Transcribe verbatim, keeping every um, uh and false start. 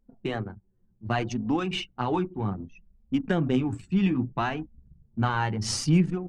A pena vai de dois a oito anos. E também o filho e o pai, na área civil,